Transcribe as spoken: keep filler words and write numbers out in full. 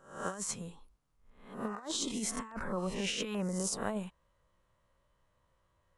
was he? And why should he stab her with her shame in this way?